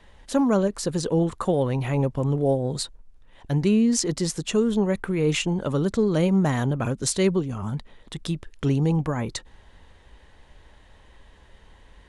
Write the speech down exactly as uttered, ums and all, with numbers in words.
Some relics of his old calling hang upon the walls, and these it is the chosen recreation of a little lame man about the stable-yard to keep gleaming bright.